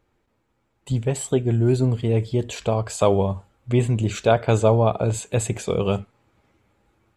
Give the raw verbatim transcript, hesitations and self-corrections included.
Die wässrige Lösung reagiert stark sauer, wesentlich stärker sauer als Essigsäure.